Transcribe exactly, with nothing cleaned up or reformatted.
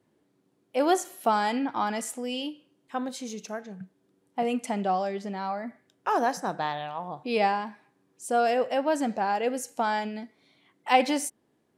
It was fun, honestly. How much did you charge them? I think ten dollars an hour. Oh, that's not bad at all. Yeah. So it, it wasn't bad. It was fun. I just,